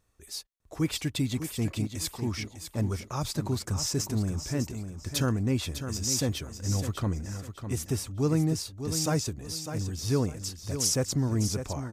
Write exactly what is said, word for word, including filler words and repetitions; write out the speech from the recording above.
Quick strategic Quick thinking strategic is crucial, is crucial, and with obstacles and with consistently impending, impending, determination, determination is essential is in overcoming them. It's this willingness, decisiveness, and resilience that sets Marines apart.